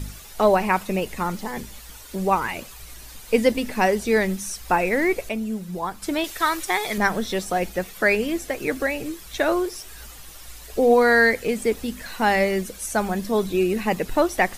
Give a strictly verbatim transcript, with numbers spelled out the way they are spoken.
oh, I have to make content. Why? Is it because you're inspired and you want to make content and that was just like the phrase that your brain chose? Or is it because someone told you you had to post X